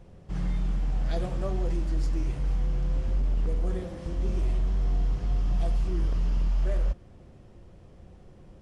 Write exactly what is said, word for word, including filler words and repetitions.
I don't know what he just did, but whatever he did, I feel better.